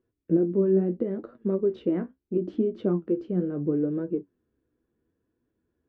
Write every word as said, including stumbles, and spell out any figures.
Labolo adek ma gucek gitye cok ki tyen labolo ma